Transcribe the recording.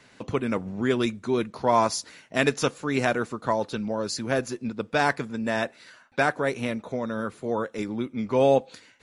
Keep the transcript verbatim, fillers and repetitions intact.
put in a really good cross, and it's a free header for Carlton Morris, who heads it into the back of the net, back right-hand corner for a Luton goal.